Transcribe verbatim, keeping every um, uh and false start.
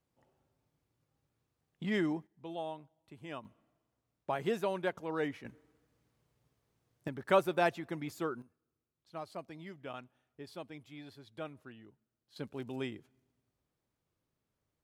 You belong to Him by His own declaration. And because of that, you can be certain. It's not something you've done. It's something Jesus has done for you. Simply believe.